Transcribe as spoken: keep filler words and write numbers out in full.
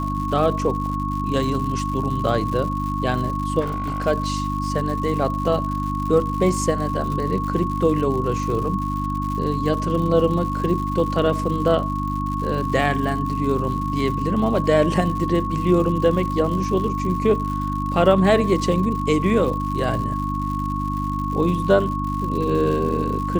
daha çok yayılmış durumdaydı. Yani son birkaç sene değil, hatta dört beş seneden beri kripto ile uğraşıyorum. E, yatırımlarımı kripto tarafında e, değerlendiriyorum diyebilirim, ama değerlendirebiliyorum demek yanlış olur çünkü param her geçen gün eriyor yani. O yüzden e,